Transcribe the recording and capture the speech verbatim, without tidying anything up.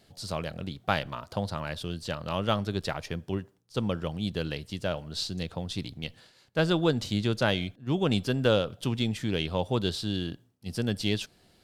至少两个礼拜嘛，通常来说是这样，然后让这个甲醛不这么容易的累积在我们的室内空气里面。但是问题就在于，如果你真的住进去了以后，或者是你真的接触，